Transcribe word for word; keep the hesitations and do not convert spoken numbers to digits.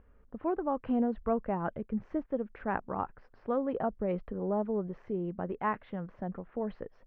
Before the volcanoes broke out, it consisted of trap rocks, slowly upraised to the level of the sea by the action of the central forces.